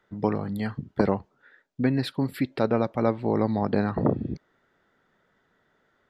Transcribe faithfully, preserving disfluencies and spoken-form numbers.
Bologna, però, venne sconfitta dalla Pallavolo Modena.